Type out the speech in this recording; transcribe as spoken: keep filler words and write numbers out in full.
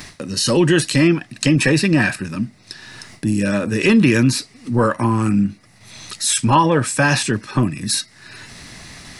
The soldiers came came chasing after them. The uh, the Indians were on smaller, faster ponies,